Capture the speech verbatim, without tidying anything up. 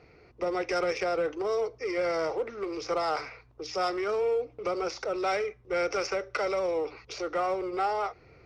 በመጨረሻ ደግሞ የሁሉም ስራ ፍጻሜው በመስቀል ላይ በተሰቀለው ስጋውና